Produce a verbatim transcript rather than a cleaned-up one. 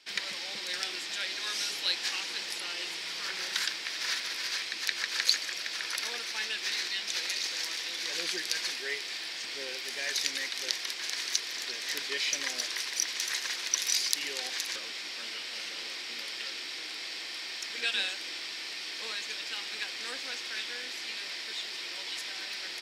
all the way around this ginormous, like, coffin-sized harness. I want to find that video again, so I actually want to. Yeah, those are, that's a great, the, the guys who make the, the traditional steel. We got a, oh, I was going to tell him, we got Northwest Treasures, you know, the Christian Theologist guy.